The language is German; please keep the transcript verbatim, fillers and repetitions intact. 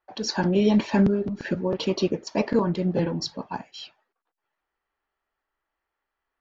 Das Familienvermögen für wohltätige Zwecke und den Bildungsbereich.